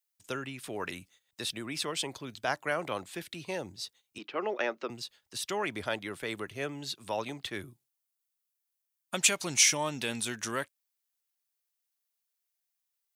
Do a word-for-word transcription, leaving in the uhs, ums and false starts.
thirty forty. This new resource includes background on fifty hymns, Eternal Anthems, the story behind your favorite hymns, Volume two. I'm Chaplain Sean Denzer, Director